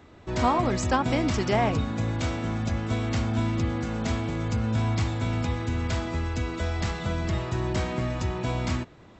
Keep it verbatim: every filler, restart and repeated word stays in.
Call or stop in today.